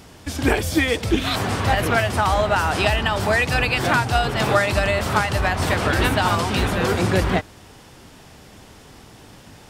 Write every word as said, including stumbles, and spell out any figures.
That's it. That's what it's all about. You gotta know where to go to get tacos and where to go to find the best strippers. So, and good